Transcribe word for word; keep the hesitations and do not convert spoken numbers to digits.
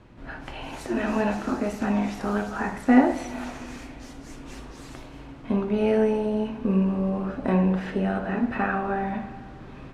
Okay, so now I'm going to focus on your solar plexus and really move and feel that power